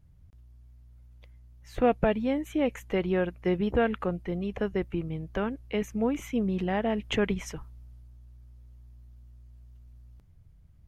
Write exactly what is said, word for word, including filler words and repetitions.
Su apariencia exterior debido al contenido de pimentón es muy similar al chorizo.